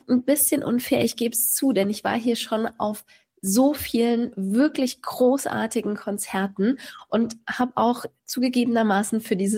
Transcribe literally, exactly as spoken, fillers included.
ein bisschen unfair, ich gebe es zu, denn ich war hier schon auf so vielen wirklich großartigen Konzerten und habe auch zugegebenermaßen für diese